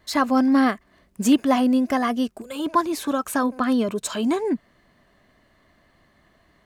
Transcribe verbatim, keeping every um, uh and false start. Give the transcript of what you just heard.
वर्षावनमा zip लाइनिङका लागि कुनै पनि सुरक्षा उपायहरू छैनन्?